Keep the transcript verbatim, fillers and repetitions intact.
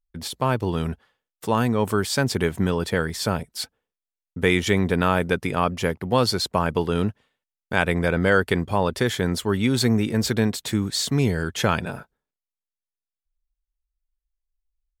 spy balloon flying over sensitive military sites. Beijing denied that the object was a spy balloon, adding that American politicians were using the incident to smear China.